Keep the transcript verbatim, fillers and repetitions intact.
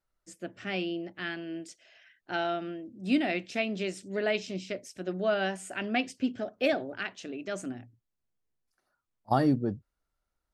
the pain and, um, you know, changes relationships for the worse and makes people ill, actually, doesn't it? I would